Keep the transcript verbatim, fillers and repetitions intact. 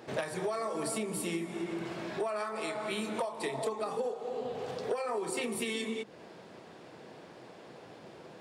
但是我人有信心，我人会比国前做较好，我人有信心。